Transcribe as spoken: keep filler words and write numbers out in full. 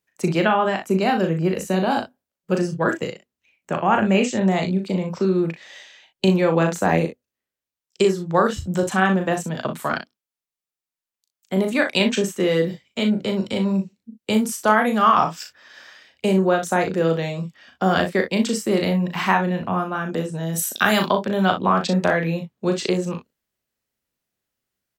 to get all that together, to get it set up, but it's worth it. The automation that you can include in your website is worth the time investment upfront. And if you're interested in in in, in starting off in website building, uh, if you're interested in having an online business, I am opening up Launching thirty, which is